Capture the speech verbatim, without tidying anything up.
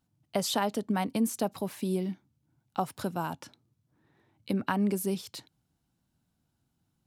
Es schaltet mein Insta-Profil auf privat. Im Angesicht